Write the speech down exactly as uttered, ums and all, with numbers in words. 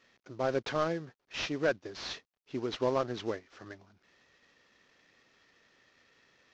and by the time she read this he was well on his way from England.